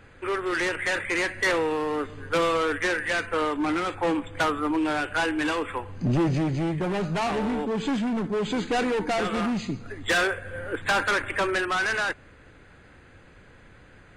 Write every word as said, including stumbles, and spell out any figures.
ورور ډیر خیر خیریت ته او زه ډیر زیات مننه کوم تاسو زموږ کال ملاو شو جی جی جی دا بس دا غوښتنه کوشش وینو کوشش کوي او کار کوي شي تاسو سره چې کوم ملمانه